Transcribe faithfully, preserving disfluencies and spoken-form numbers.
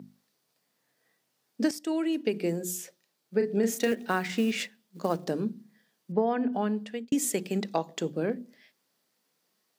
The story begins with Mister Ashish Gautam, born on twenty-second October